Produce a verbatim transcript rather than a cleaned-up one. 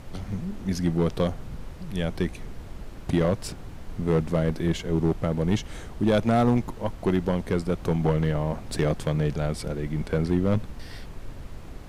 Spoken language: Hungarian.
izgi volt a játékpiac, worldwide és Európában is. Ugye hát nálunk akkoriban kezdett tombolni a cé hatvannégy láz elég intenzíven.